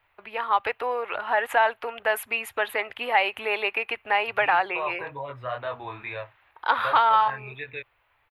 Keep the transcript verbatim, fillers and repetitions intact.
अब यहाँ पे तो हर साल तुम दस बीस परसेंट की हाइक ले लेके कितना ही बढ़ा बीस तो लेंगे। आपने बहुत ज्यादा बोल दिया। दस हाँ। परसेंट मुझे तो